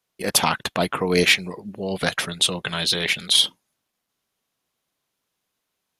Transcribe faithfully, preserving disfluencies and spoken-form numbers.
attacked by Croatian war veterans organizations.